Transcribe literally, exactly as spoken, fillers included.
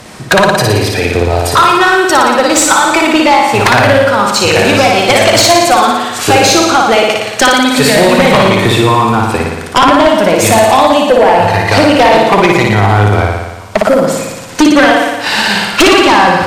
God to these people about it. I know, darling, but listen, I'm going to be there for you. Okay. I'm going to look after you. Okay. Are you ready? Let's get the shades on, facial public, done in your Just walk in front because you are nothing. I'm a nobody, yeah. So I'll lead the way. Okay, go. Here we go. You probably think you're a hobo. Of course. Deep breath. Here we go.